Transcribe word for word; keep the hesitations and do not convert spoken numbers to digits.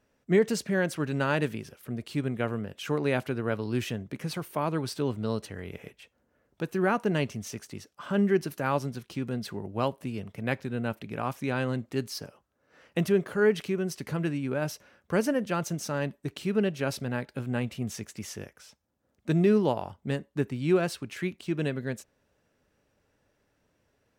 Mirta's parents were denied a visa from the Cuban government shortly after the revolution because her father was still of military age. But throughout the nineteen sixties, hundreds of thousands of Cubans who were wealthy and connected enough to get off the island did so. And to encourage Cubans to come to the U S, President Johnson signed the Cuban Adjustment Act of nineteen sixty-six. The new law meant that the U S would treat Cuban immigrants